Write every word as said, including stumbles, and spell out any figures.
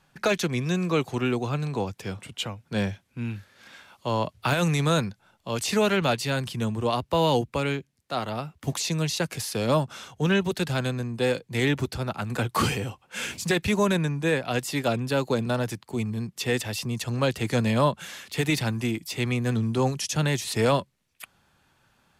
색깔 좀 있는 걸 고르려고 하는 것 같아요. 좋죠. 네. 음. 어, 아영님은 어, 칠월을 맞이한 기념으로 아빠와 오빠를 따라 복싱을 시작했어요. 오늘부터 다녔는데 내일부터는 안 갈 거예요. 진짜 피곤했는데 아직 안 자고 엔나나 듣고 있는 제 자신이 정말 대견해요. 제디 잔디 재미있는 운동 추천해 주세요.